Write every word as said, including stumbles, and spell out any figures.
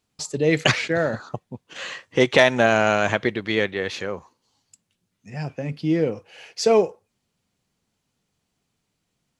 today for sure. Hey, Ken, uh, happy to be at your show. Yeah, thank you. So